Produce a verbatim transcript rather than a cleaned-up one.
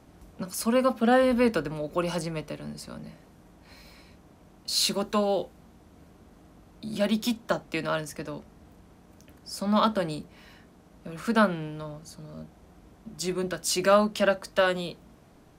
なんかそれがプライベートでも起こり始めてるんですよね。仕事をやりきったっていうのはあるんですけど、その後に普段のその自分とは違うキャラクターに